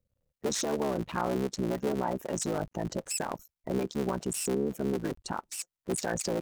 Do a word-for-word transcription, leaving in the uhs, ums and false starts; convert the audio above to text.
This show will empower you to live your life as your authentic self and make you want to sing from the rooftops. The star-studded